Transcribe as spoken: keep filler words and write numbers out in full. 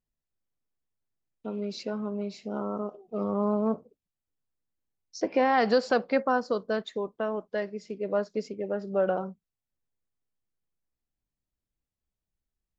हमेशा हमेशा अ, ऐसा क्या है जो सबके पास होता है, छोटा होता है किसी के पास, किसी के पास बड़ा।